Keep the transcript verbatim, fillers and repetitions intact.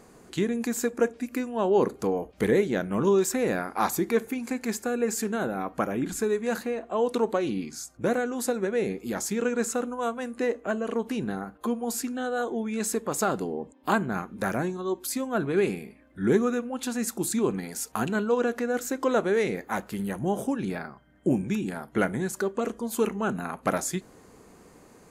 Quieren que se practique un aborto, pero ella no lo desea, así que finge que está lesionada para irse de viaje a otro país, dar a luz al bebé y así regresar nuevamente a la rutina, como si nada hubiese pasado. Anna dará en adopción al bebé. Luego de muchas discusiones, Anna logra quedarse con la bebé, a quien llamó Julia. Un día planea escapar con su hermana para así